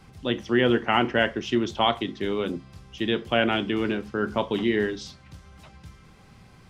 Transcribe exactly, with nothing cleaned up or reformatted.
like three other contractors she was talking to, and she didn't plan on doing it for a couple years.